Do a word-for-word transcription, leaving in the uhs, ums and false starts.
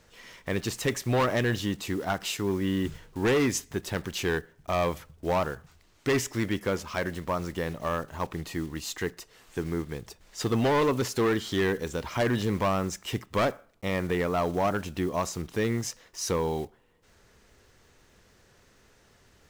And it just takes more energy to actually raise the temperature of water. Basically because hydrogen bonds again are helping to restrict the movement. So the moral of the story here is that hydrogen bonds kick butt and they allow water to do awesome things. So